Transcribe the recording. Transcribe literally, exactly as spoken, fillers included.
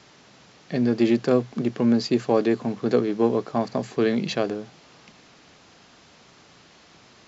and the digital diplomacy for a day concluded with both accounts not following each other